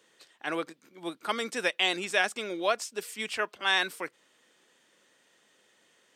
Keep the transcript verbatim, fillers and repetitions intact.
And we're, we're coming to the end. He's asking, what's the future plan for